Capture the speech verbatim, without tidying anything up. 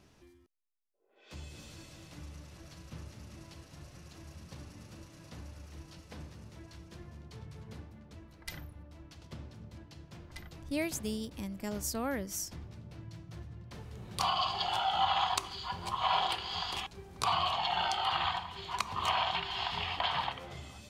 Here's the Ankylosaurus.